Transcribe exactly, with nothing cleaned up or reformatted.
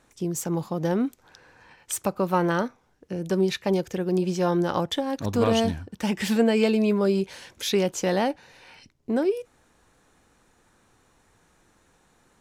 takim samochodem, spakowana do mieszkania, którego nie widziałam na oczy, a które Odważnie. tak wynajęli mi moi przyjaciele. No i